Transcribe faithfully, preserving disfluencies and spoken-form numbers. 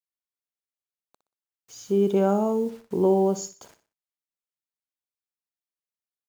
сериал лост